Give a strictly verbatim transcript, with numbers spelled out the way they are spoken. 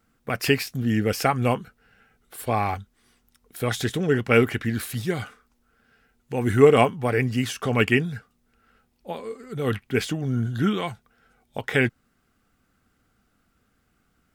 var teksten, vi var sammen om fra første Thessalonikerbrev, kapitel fire, hvor vi hørte om, hvordan Jesus kommer igen, og når basunen lyder, og kalder